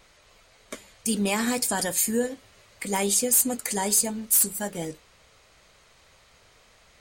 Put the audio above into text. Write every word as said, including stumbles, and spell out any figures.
Die Mehrheit war dafür, Gleiches mit Gleichem zu vergelten.